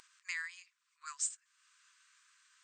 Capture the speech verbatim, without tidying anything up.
Mary Wilson.